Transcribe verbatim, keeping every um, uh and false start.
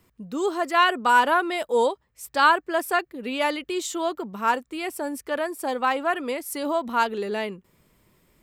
दू हजार बारह मे ओ स्टार प्लसक रियलिटी शोक भारतीय संस्करण सर्वाइवरमे सेहो भाग लेलनि।